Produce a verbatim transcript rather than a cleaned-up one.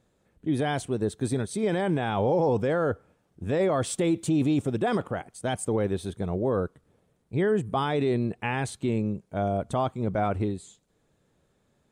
But he was asked with this because, you know, C N N now, oh, they're they are state T V for the Democrats. That's the way this is going to work. Here's Biden asking, uh, talking about his